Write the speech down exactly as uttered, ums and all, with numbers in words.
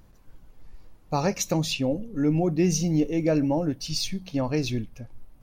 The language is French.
Par extension, le mot désigne également le tissu qui en résulte.